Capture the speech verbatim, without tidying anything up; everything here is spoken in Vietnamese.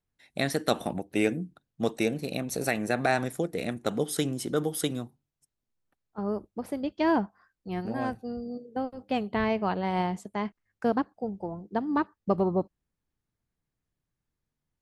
Em sẽ tập khoảng một tiếng. Một tiếng thì em sẽ dành ra ba mươi phút để em tập boxing. Chị biết boxing không? Ừ, boxing biết chứ. Những Đúng rồi. ờ, đôi chàng trai gọi là sao ta, cơ bắp cuồn cuộn, đấm bắp bập bập bập.